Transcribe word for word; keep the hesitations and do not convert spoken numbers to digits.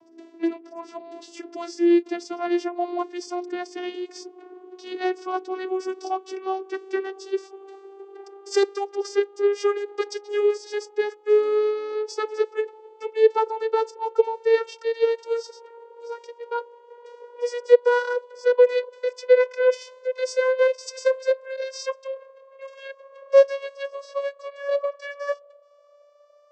Et nous pouvons supposer qu'elle sera légèrement moins puissante que la série X, qui elle fera tourner vos jeux tranquillement en quatre K natifs. C'est tout pour cette jolie petite news, j'espère que ça vous a plu. N'oubliez pas d'en débattre en commentaire, je les lirai tous, ne vous inquiétez pas. N'hésitez pas à vous abonner, activer la cloche, de laisser un like si ça vous a plu et surtout, n'oubliez pas de mettre vos soirées comme la bonne